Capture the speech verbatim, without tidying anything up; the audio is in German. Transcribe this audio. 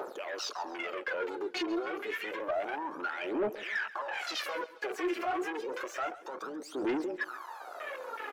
aus Amerika, liebe Kinder, wie viele meinen? Nein. Aber es ist tatsächlich wahnsinnig interessant, da drin zu lesen.